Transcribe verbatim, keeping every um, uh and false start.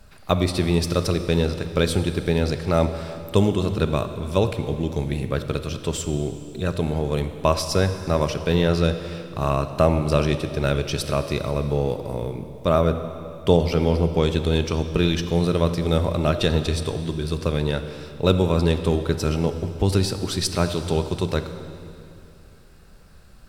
Aby ste vy nestracali peniaze, tak presunte tie peniaze k nám. Tomuto sa treba veľkým oblúkom vyhýbať, pretože to sú, ja tomu hovorím, pasce na vaše peniaze a tam zažijete tie najväčšie straty, alebo práve to, že možno pôjdete do niečoho príliš konzervatívneho a natiahnete si to obdobie zotavenia, lebo vás niekto ukeca, že no pozri sa, už si strátil toľko to, tak